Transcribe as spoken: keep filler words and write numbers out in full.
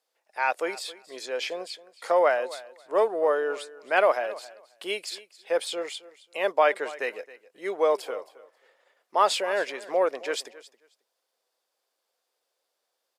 Athletes, musicians, co-eds, road warriors, metalheads, geeks, hipsters, and bikers dig it. You will too. Monster Energy is more than just a...